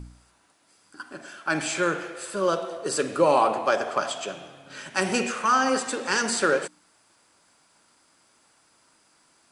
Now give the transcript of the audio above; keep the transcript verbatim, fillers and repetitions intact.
I'm sure Philip is agog by the question, and he tries to answer it.